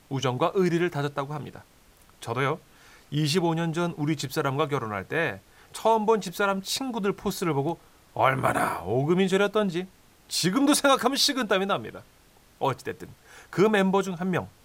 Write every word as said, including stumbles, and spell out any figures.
우정과 의리를 다졌다고 합니다. 저도요, 이십오 년 전 우리 집사람과 결혼할 때 처음 본 집사람 친구들 포스를 보고 얼마나 오금이 저렸던지 지금도 생각하면 식은땀이 납니다. 어찌됐든 그 멤버 중 한 명,